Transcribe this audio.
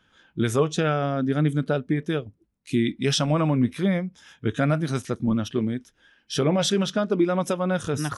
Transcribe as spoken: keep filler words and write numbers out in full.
לזהות שהדירה נבנתה על פי היתר, כי יש המון המון מקרים, וכאן את נכנסת לתמונה שלומית, שלא מאשרים משכנתא בגלל מצב הנכס. נכון.